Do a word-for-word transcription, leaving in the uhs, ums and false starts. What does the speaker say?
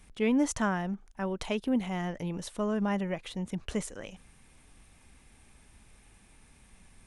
During this time, I will take you in hand and you must follow my directions implicitly.